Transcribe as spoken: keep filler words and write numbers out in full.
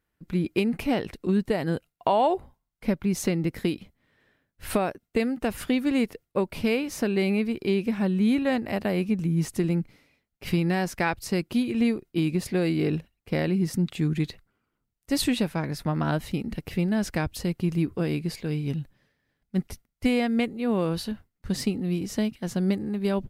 blive indkaldt, uddannet og kan blive sendt i krig. For dem, der frivilligt, okay, så længe vi ikke har ligeløn, er der ikke ligestilling. Kvinder er skabt til at give liv, ikke slå ihjel. Kærlig hilsen Judith. Det synes jeg faktisk var meget fint, at kvinder er skabt til at give liv og ikke slå ihjel. Men det er mænd jo også på sin vis, ikke? Altså mændene, vi har jo